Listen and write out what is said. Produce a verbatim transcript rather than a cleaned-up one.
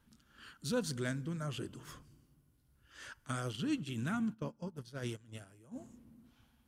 ze względu na Żydów. A Żydzi nam to odwzajemniają